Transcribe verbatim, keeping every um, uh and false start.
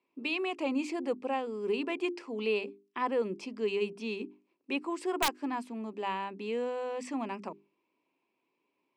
बे मेथाइनि सोदोबफोरा ओरैबायदि थौले आरो ओंथि गैयै दि बेखौ सोरबा खोनासङोब्ला बेयो सोमोनांथाव।